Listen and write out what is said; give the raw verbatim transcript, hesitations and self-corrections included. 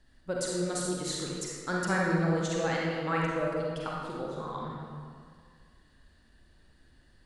But we must be discreet. Untimely knowledge to our enemy might work incalculable harm.